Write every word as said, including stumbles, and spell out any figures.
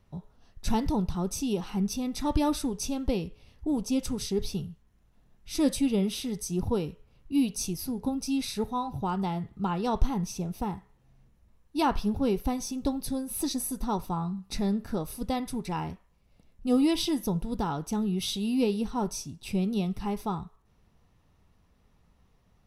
传统陶器含铅超标数千倍误接触食品。社区人士集会欲起诉攻击拾荒华南马药判嫌犯。亚平会翻新东村四十四套房成可负担住宅。纽约市总督岛将于十一月一号起全年开放。